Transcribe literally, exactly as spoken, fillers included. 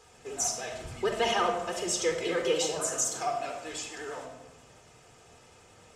with the help of his drip irrigation system.